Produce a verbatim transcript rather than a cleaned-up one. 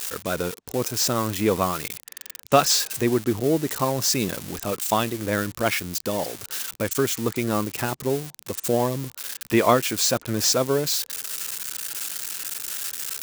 by the Porta San Giovanni. Thus, they would behold the Colosseum without finding their impressions dulled, by first looking on the Capitol, the Forum, the Arch of Septimus Severus,